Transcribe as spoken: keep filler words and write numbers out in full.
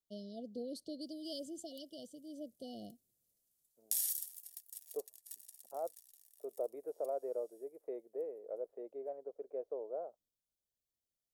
यार दोस्त होगी तो मुझे ऐसी सलाह कैसे दे सकता है? तो हाँ तो तभी तो सलाह दे रहा हूँ तुझे कि फेंक दे, अगर फेंकेगा नहीं तो फिर कैसे होगा?